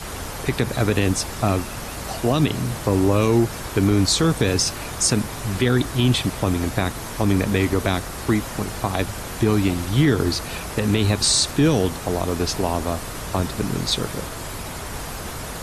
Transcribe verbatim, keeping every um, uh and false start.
picked up evidence of plumbing below the moon's surface, some very ancient plumbing, in fact, plumbing that may go back three point five billion years, that may have spilled a lot of this lava onto the moon's surface.